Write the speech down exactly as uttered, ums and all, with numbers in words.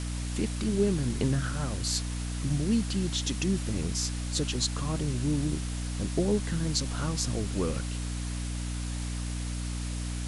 fifty women in a house whom we teach to do things such as carding wool and all kinds of household work.